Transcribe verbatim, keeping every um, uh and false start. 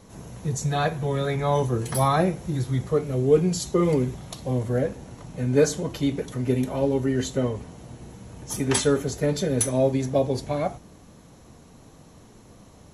It's not boiling over. Why? Because we put in a wooden spoon over it, and this will keep it from getting all over your stove. See the surface tension as all these bubbles pop?